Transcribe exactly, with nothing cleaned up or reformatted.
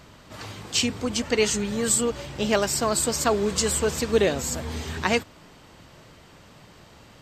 tipo de prejuízo em relação à sua saúde e à sua segurança. A